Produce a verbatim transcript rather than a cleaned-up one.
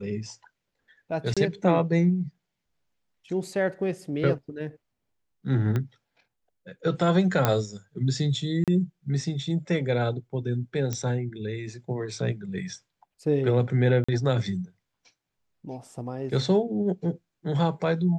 inglês. Tá, eu sempre estava bem... Tinha um certo conhecimento, eu... né? Uhum. Eu estava em casa, eu me senti, me senti integrado, podendo pensar em inglês e conversar em inglês. Sei. Pela primeira vez na vida. Nossa, mas... Eu sou um, um, um rapaz do